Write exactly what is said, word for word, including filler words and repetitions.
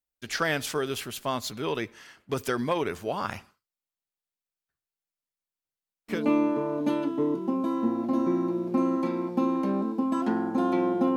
to transfer this responsibility, but their motive. Why? Because